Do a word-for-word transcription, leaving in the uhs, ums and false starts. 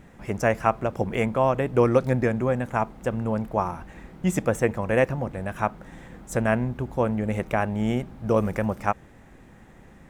เห็นใจครับและผมเองก็ได้โดนลดเงินเดือนด้วยนะครับจำนวนกว่า ยี่สิบเปอร์เซ็นต์ ของรายได้ทั้งหมดเลยนะครับฉะนั้นทุกคนอยู่ในเหตุการณ์นี้โดนเหมือนกันหมดครับ